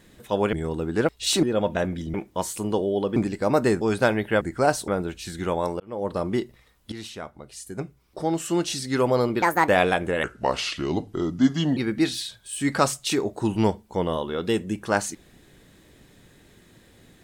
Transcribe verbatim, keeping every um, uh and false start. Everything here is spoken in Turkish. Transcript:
Favorim olabilirim. Şimdi ama ben bilmiyorum. Aslında o olabilirlik ama değil. O yüzden Rick Rabbit Class Commander çizgi romanlarına oradan bir giriş yapmak istedim. Konusunu çizgi romanın biraz daha değerlendirerek başlayalım. Ee, dediğim gibi bir suikastçı okulunu konu alıyor. Deadly Class